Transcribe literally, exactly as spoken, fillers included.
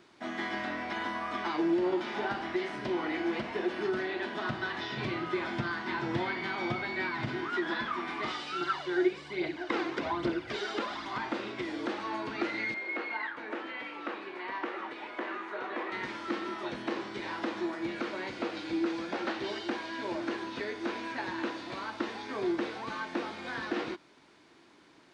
I woke up this morning with a grin upon my chin. Damn, I had one hell of a night, so I confess my dirty sin. On the girl I hardly knew, always knew about her thing. She had a decent southern accent, but California's plenty. She wore her shorts too short, shirt too tight, lost control, lost my mind.